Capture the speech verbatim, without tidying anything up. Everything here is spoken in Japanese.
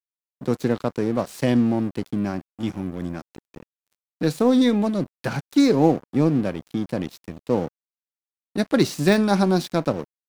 どちらかといえば専門的な日本語になってて、でそういうものだけを読んだり聞いたりしてると、やっぱり自然な話し方を